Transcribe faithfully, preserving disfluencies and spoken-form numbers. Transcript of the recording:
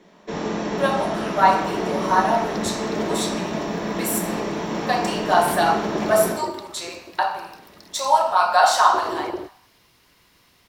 ਪ੍ਰਮੁੱਖ ਰਵਾਇਤੀ ਤਿਉਹਾਰਾਂ ਵਿੱਚ ਕੁਸ਼ਤੀ, ਬਿਸਕੀ, ਕਟੀ ਕਾਸਾ, ਵਸਤੂ ਪੂਜੇ ਅਤੇ ਚੋਰ ਮਾਗਾ ਸ਼ਾਮਲ ਹਨ।